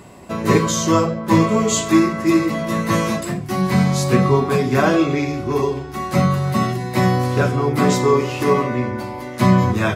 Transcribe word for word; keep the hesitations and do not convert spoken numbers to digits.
Έξω από το σπίτι στέκομαι για λίγο, φτιάχνομαι στο χιόνι